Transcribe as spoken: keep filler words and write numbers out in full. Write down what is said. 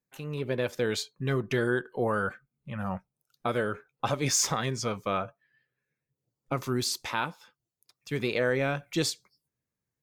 even if there's no dirt or, you know, other obvious signs of uh, of Roost's path through the area. Just